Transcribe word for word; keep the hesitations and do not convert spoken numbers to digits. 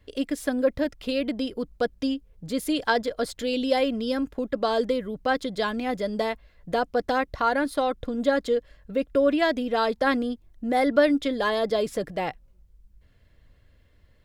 इक संगठत खेढ दी उत्पत्ति, जिसी अज्ज आस्ट्रेलियाई नियम फुटबाल दे रूपा च जानेआ जंदा ऐ, दा पता ठारां सौ ठुंजा च विक्टोरिया दी राजधानी मेलबर्न च लाया जाई सकदा ऐ।